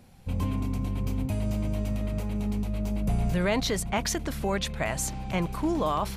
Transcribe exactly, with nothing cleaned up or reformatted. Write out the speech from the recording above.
The wrenches exit the forge press and cool off